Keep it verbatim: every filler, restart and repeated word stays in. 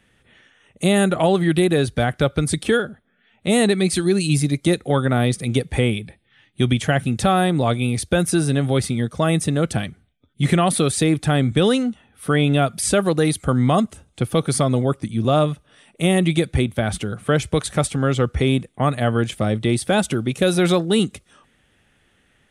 And all of your data is backed up and secure. And it makes it really easy to get organized and get paid. You'll be tracking time, logging expenses, and invoicing your clients in no time. You can also save time billing, freeing up several days per month to focus on the work that you love, and you get paid faster. FreshBooks customers are paid on average five days faster because there's a link